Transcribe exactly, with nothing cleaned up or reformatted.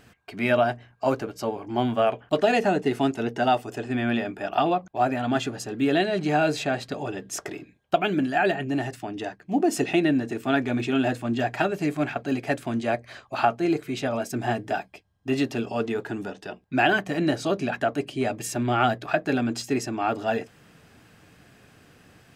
كبيرة أو تبي تصور منظر. بطارية هذا التليفون ثلاثة آلاف وثلاثمئة ملي أمبير أور، وهذه أنا ما أشوفها سلبية لأن الجهاز شاشته أوليد سكرين. طبعا من الأعلى عندنا هيدفون جاك، مو بس الحين إن التليفونات قاموا يشيلون الهيدفون جاك، هذا التليفون حاطين لك هيدفون جاك وحاطين لك في شغلة اسمها داك ديجيتال أوديو كونفرتر، معناته إن الصوت اللي راح تعطيك إياه بالسماعات وحتى لما تشتري سماعات غالية